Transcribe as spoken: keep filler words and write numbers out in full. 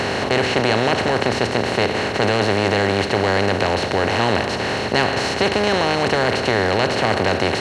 It should be a much more consistent fit for those of you that are used to wearing the Bell Sport helmets. Now, sticking in line with our exterior, let's talk about the